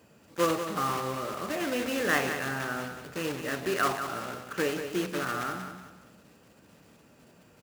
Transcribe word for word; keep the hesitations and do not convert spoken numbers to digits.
Superpower. Okay, maybe like uh, okay, a bit of uh, creative lah.